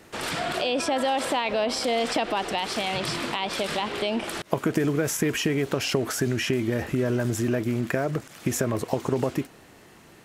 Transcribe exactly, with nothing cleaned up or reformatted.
És az országos csapatversenyen is elsők lettünk. A kötélugrás szépségét a sokszínűsége jellemzi leginkább, hiszen az akrobatik